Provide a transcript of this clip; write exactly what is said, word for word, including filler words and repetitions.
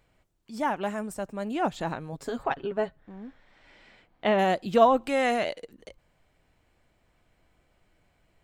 jävla hemskt att man gör så här mot sig själv. Mm. Eh, jag... Eh,